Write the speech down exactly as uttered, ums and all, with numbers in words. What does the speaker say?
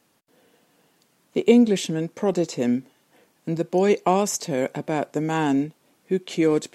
The Englishman prodded him, and the boy asked her about the man who cured